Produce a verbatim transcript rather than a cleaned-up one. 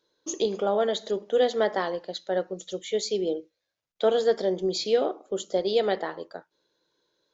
Inclouen estructures metàl·liques per a construcció civil, torres de transmissió, fusteria metàl·lica.